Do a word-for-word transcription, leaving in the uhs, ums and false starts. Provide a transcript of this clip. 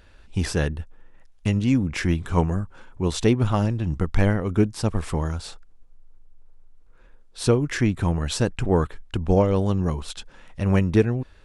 he said, "and you, Tree Comber, will stay behind and prepare a good supper for us." So Tree Comber set to work to boil and roast, and when dinner